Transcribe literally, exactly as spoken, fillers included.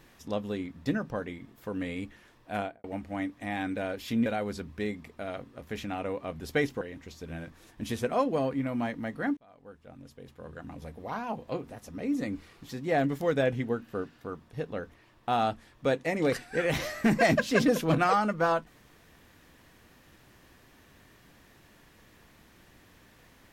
lovely dinner party for me uh, at one point, and uh, she knew that I was a big uh, aficionado of the space, very interested in it. And she said, oh, well, you know, my, my grandpa worked on the space program. I was like, wow, oh, that's amazing. She said, yeah, and before that, he worked for, for Hitler. Uh, but anyway, it, and she just went on about